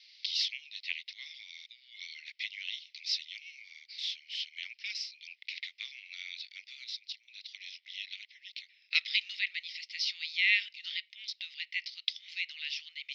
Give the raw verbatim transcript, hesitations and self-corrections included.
qui sont des territoires où la pénurie d'enseignants se, se met en place. Donc quelque part on a un peu un sentiment d'être les oubliés de la République. Après une nouvelle manifestation hier, une réponse devrait être trouvée dans la journée.